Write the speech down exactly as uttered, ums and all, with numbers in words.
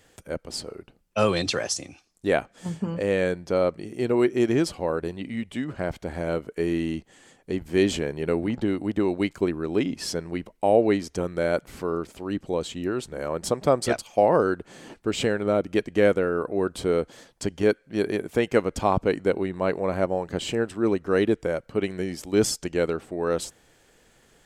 episode. Oh, interesting. Yeah. Mm-hmm. And, um, you know, it, it is hard, and you, you do have to have a a vision. You know, we do we do a weekly release, and we've always done that for three plus years now. And sometimes yep. it's hard for Sharon and I to get together or to to get think of a topic that we might want to have on, because Sharon's really great at that, putting these lists together for us.